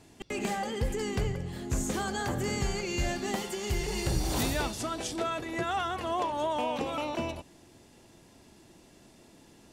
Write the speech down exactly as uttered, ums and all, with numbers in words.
Geldi sana diyemedim. Siyah saçlar yan olur.